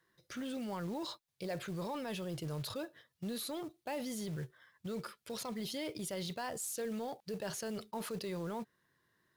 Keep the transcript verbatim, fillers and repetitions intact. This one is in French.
plus ou moins lourds, et la plus grande majorité d'entre eux ne sont pas visibles. Donc, pour simplifier, il ne s'agit pas seulement de personnes en fauteuil roulant.